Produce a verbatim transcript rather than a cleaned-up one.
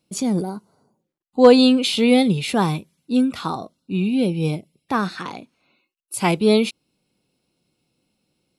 见了。播音石原里帅、樱桃、于月月、大海，采编